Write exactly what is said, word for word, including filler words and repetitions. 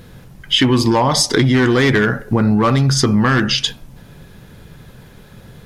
She was lost a year later when running submerged.